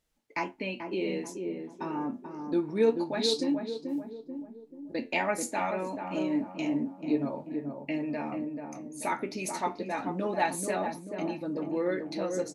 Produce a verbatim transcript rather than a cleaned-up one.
I think is, is um, the real question when Aristotle and, and you know, you know, and um, Socrates talked about know thyself, and even the word tells us